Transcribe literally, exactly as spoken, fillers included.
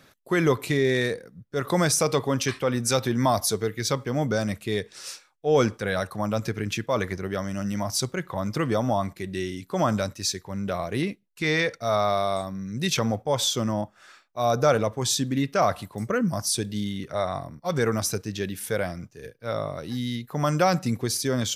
quello che, per come è stato concettualizzato il mazzo, perché sappiamo bene che oltre al comandante principale che troviamo in ogni mazzo pre-con, troviamo anche dei comandanti secondari che uh, diciamo possono uh, dare la possibilità a chi compra il mazzo di uh, avere una strategia differente. Uh, I comandanti in questione